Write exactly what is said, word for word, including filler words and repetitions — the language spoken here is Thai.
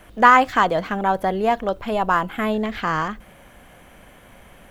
ได้ค่ะเดี๋ยวทางเราจะเรียกรถพยาบาลให้นะคะ